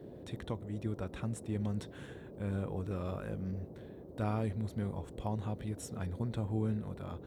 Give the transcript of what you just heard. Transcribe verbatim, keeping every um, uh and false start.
TikTok-Video, da tanzt jemand äh, oder ähm, da, ich muss mir auf Pornhub jetzt einen runterholen oder